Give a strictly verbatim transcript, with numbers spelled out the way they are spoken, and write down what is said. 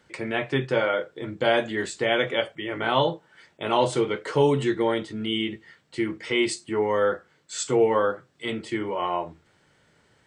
Connect it to embed your static F B M L and also the code you're going to need to paste your store into um,